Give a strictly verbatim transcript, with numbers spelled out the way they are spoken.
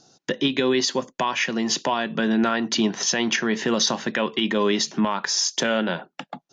The egoist was partially inspired by the nineteenth century philosophical egoist Max Stirner.